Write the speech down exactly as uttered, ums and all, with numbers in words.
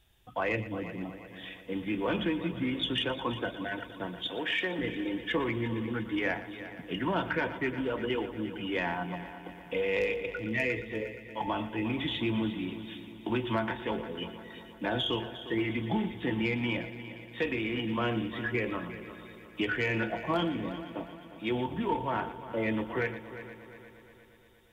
bayazimagina indeed one twenty d social contact man some social media showing in the dia eduma craft bi abaye obia no eh kanyese o man penisi shimudi wait maka se obi na so say the good thing here say the man is here no ye here no akwan ye will be over eh no correct